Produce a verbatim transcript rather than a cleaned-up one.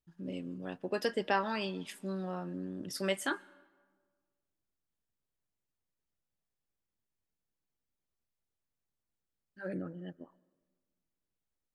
Mais bon, voilà. Pourquoi toi, tes parents, ils font, euh, ils sont médecins? Ah oui, non, rien à voir.